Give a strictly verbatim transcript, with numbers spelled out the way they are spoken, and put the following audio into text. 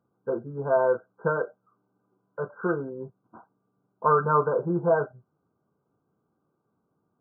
that he has cut a tree, or no, that he has